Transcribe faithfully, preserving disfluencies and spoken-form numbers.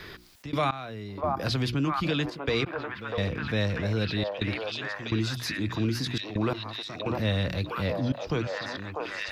Det var, øh, altså hvis man nu kigger lidt tilbage på, hvad, hvad, hvad hedder det, kommunistiske, kommunistiske skoler af, af, af udtryk,